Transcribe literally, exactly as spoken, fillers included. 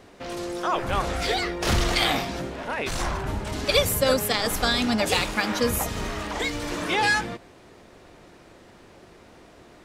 Oh, no. Nice. It is so satisfying when their back crunches. Yeah.